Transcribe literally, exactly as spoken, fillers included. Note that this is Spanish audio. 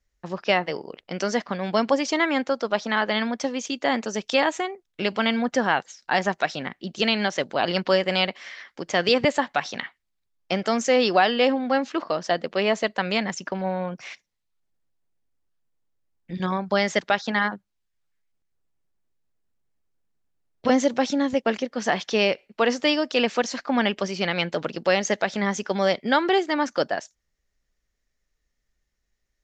las búsquedas de Google. Entonces, con un buen posicionamiento, tu página va a tener muchas visitas. Entonces, ¿qué hacen? Le ponen muchos ads a esas páginas. Y tienen, no sé, pues alguien puede tener, pucha, diez de esas páginas. Entonces, igual es un buen flujo. O sea, te puedes hacer también, así como, no pueden ser páginas. Pueden ser páginas de cualquier cosa. Es que por eso te digo que el esfuerzo es como en el posicionamiento, porque pueden ser páginas así como de nombres de mascotas.